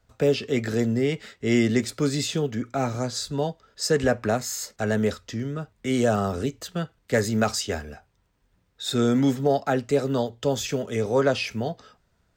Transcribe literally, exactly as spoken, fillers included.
arpège égrené et l'exposition du harassement cède la place à l'amertume et à un rythme quasi martial. Ce mouvement alternant tension et relâchement